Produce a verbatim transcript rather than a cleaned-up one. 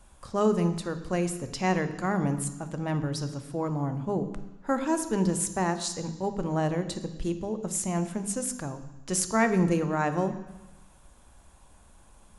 clothing to replace the tattered garments of the members of the Forlorn Hope, her husband dispatched an open letter to the people of San Francisco, describing the arrival